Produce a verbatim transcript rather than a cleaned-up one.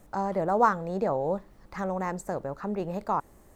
เอ่อเดี๋ยวระหว่างนี้เดี๋ยวทางโรงแรมเสิร์ฟเวลคัมดริงก์ให้ก่อน